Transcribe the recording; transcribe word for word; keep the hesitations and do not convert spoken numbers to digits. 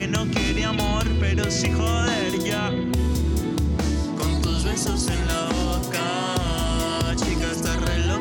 No quería amor, pero sí joder ya. Con tus besos en la boca, chica, estás re loca.